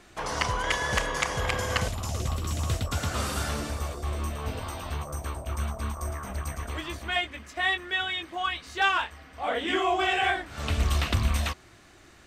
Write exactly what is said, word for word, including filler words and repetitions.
We just made the ten million point shot. Are you a winner?